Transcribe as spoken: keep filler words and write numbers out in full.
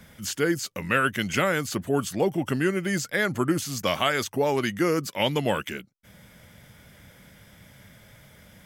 States, American Giant supports local communities and produces the highest quality goods on the market.